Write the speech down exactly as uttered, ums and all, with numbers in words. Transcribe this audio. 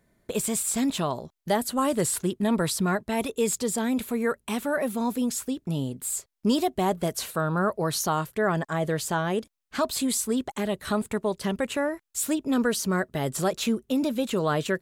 is essential. That's why the Sleep Number Smart Bed is designed for your ever-evolving sleep needs. Need a bed that's firmer or softer on either side? Helps you sleep at a comfortable temperature? Sleep Number Smart Beds let you individualize your